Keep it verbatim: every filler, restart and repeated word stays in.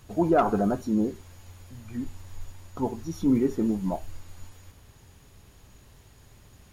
brouillard de la matinée, du pour dissimuler ses mouvements.